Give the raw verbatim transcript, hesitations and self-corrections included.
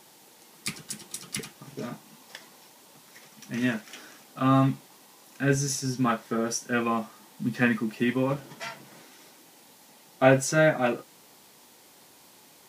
like that. And yeah, um, as this is my first ever mechanical keyboard, I'd say I